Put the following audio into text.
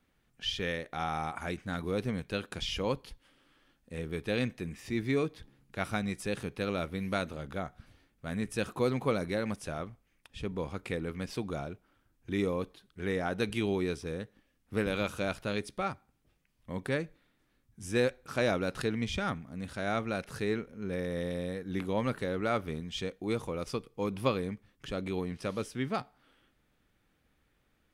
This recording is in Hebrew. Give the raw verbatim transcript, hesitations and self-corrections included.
שההתנהגויות הן יותר קשות ויותר אינטנסיביות, ככה אני צריך יותר להבין בהדרגה. ואני צריך קודם כל להגיע למצב שבו הכלב מסוגל להיות ליד הגירוי הזה ולרחח את הרצפה. אוקיי? זה חייב להתחיל משם. אני חייב להתחיל ל- לגרום לכלב להבין שהוא יכול לעשות עוד דברים כשהגירוי נמצא בסביבה.